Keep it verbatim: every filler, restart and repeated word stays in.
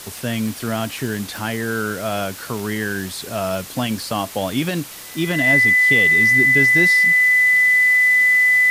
thing throughout your entire uh, careers uh, playing softball, even even as a kid? Is th- does this